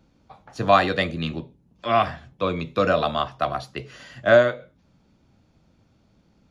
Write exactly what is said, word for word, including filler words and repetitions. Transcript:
se vaan jotenkin niin kuin, ah, toimi todella mahtavasti. Öö,